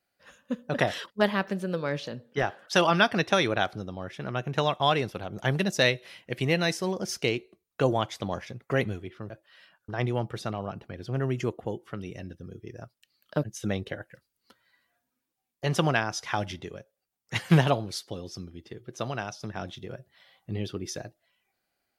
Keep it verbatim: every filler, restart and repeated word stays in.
Okay. What happens in The Martian? Yeah. So I'm not going to tell you what happens in The Martian. I'm not going to tell our audience what happens. I'm going to say, if you need a nice little escape, go watch The Martian. Great movie from ninety-one percent on Rotten Tomatoes. I'm going to read you a quote from the end of the movie, though. Okay. It's the main character. And someone asked, how'd you do it? And that almost spoils the movie, too. But someone asked him, how'd you do it? And here's what he said.